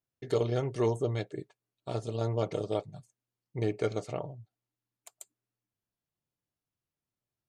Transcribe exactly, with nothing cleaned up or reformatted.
Trigolion Bro Fy Mebyd a ddylanwadodd arnaf, nid yr athrawon.